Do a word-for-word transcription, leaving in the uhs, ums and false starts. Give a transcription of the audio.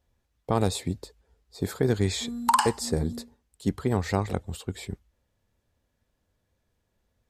Par la suite, c'est Friedrich Hetzelt qui prit en charge la construction.